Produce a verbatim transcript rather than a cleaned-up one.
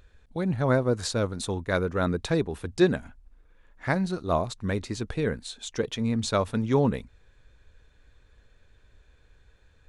When, however, the servants all gathered round the table for dinner, Hans at last made his appearance, stretching himself and yawning.